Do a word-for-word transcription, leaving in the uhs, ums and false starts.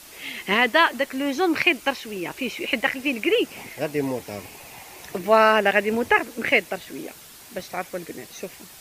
هذا داك لو جون مخضر شويه، فيه شويه حيت داخل فيه الكري غادي موطار. فوالا غادي موطار مخضر شويه باش تعرفوا البنات. شوفوا